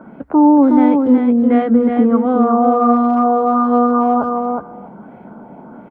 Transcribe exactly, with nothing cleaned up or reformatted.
إلا ابتغاء